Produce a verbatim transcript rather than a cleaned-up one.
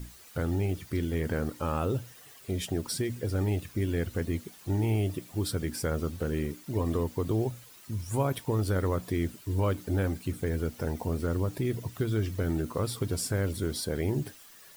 négy pilléren áll és nyugszik, ez a négy pillér pedig négy huszadik századbeli gondolkodó, vagy konzervatív, vagy nem kifejezetten konzervatív. A közös bennük az, hogy a szerző szerint